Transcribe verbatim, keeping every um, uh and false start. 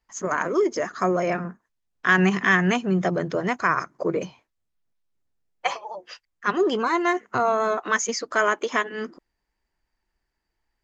Selalu aja kalau yang aneh-aneh minta bantuannya ke aku deh. Eh, kamu gimana? Eh, masih suka latihan